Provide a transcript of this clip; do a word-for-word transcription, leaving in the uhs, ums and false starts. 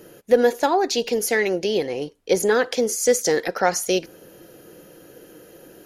The mythology concerning D N A is not consistent across the